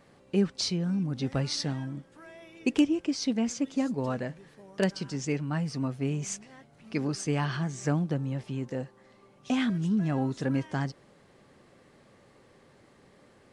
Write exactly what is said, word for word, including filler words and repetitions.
Eu te amo de paixão e queria que estivesse aqui agora para te dizer mais uma vez que você é a razão da minha vida. É a minha outra metade.